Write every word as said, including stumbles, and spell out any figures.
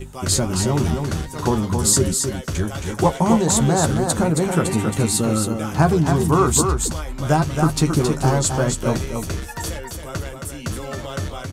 according to the city. Well, on this matter, it's kind of interesting because uh, having reversed that particular aspect of